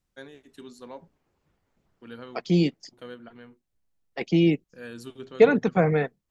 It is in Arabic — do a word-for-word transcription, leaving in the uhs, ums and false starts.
يعني يوتيوب الظلام والإرهاب اكيد. والكباب العمام. اكيد. آه، زوجة كده رجل. انت فاهمان.